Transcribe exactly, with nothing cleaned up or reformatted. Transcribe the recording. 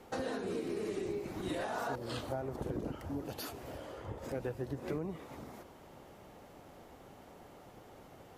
Kalau cerita mudah tuh, ada segitu nih.